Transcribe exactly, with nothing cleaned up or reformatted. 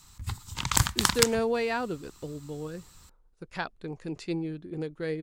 Is there no way out of it, old boy? The captain continued in a grave